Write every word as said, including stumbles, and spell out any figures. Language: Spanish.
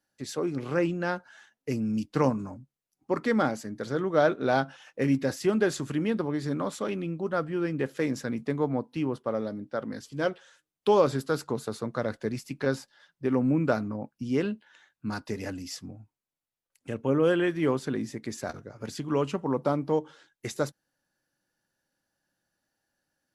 si soy reina en mi trono. ¿Por qué más? En tercer lugar, la evitación del sufrimiento, porque dice, no soy ninguna viuda indefensa, ni tengo motivos para lamentarme. Al final, todas estas cosas son características de lo mundano y el materialismo. Y al pueblo de Dios se le dice que salga. Versículo ocho, por lo tanto, estas